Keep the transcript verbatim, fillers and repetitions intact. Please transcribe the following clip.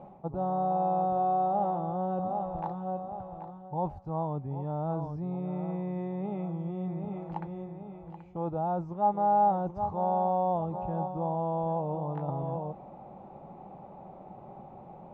در افتادی عزیز شد از غمت خاک دالم